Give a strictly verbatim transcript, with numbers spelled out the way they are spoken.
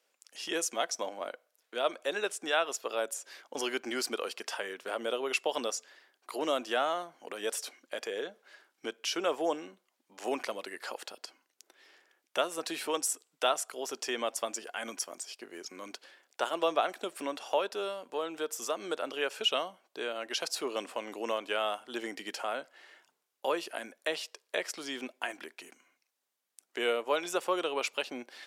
Hier ist Max nochmal. Wir haben Ende letzten Jahres bereits unsere Good News mit euch geteilt. Wir haben ja darüber gesprochen, dass Gruner und Jahr, oder jetzt R T L, mit Schöner Wohnen Wohnklamotte gekauft hat. Das ist natürlich für uns das große Thema zwanzig einundzwanzig gewesen und daran wollen wir anknüpfen und heute wollen wir zusammen mit Andrea Fischer, der Geschäftsführerin von Gruner und Jahr Living Digital, euch einen echt exklusiven Einblick geben. Wir wollen in dieser Folge darüber sprechen,